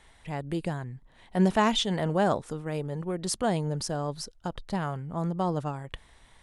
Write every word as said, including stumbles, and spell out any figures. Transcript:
had begun, and the fashion and wealth of Raymond were displaying themselves uptown on the boulevard.